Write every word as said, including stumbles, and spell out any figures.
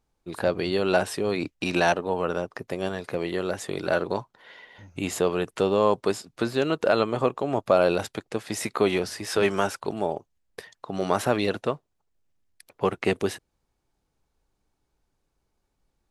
el cabello lacio y, y largo, ¿verdad? Que tengan el cabello lacio y largo. Y Ujú. sobre todo, pues, pues yo no, a lo mejor como para el aspecto físico, yo sí soy más como, como más abierto, porque pues